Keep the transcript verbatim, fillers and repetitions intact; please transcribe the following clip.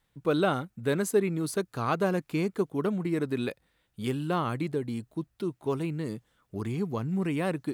இப்பல்லாம் தினசரி நியூஸ காதால கேக்க கூட முடியறதில்ல. எல்லாம் அடிதடி, குத்து, கொலைன்னு ஒரே வன்முறையா இருக்கு.